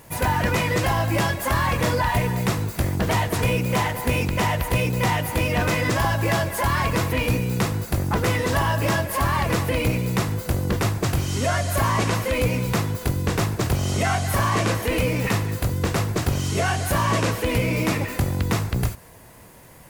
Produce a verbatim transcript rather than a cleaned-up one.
Try to really love your tiger life. That's neat, that's neat, that's neat, that's neat. I really love your tiger feet. I really love your tiger feet. Your tiger feet. Your tiger feet. Your tiger feet.